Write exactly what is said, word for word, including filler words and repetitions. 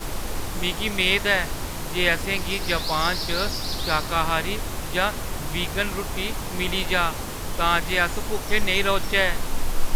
मिगी मेद ऐ जे असेंगी जापान च शाकाहारी जां वीगन रुट्टी मिली जाऽ तां जे अस भुक्खे नेईं रौह्‌चै।